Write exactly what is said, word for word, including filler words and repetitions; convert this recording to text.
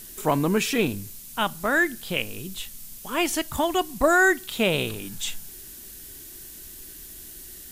from the machine. A bird cage? Why is it called a bird cage?